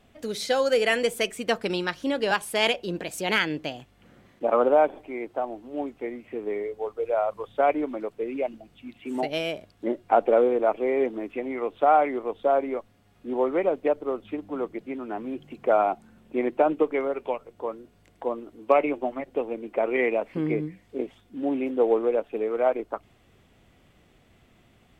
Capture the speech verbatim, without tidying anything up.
Tu show de grandes éxitos, que me imagino que va a ser impresionante. La verdad es que estamos muy felices de volver a Rosario, me lo pedían muchísimo, sí. A través de las redes, me decían, y Rosario, Rosario, y volver al Teatro del Círculo, que tiene una mística, tiene tanto que ver con, con, con varios momentos de mi carrera, así mm. que es muy lindo volver a celebrar estas